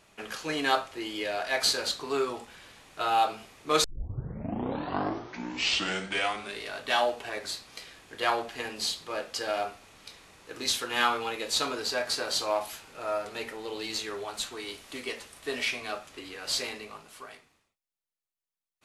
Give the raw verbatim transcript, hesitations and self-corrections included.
and clean up the uh, excess glue. Um, most sand down the uh, dowel pegs or dowel pins, but uh, at least for now we want to get some of this excess off, uh, make it a little easier once we do get to finishing up the uh, sanding on the frame.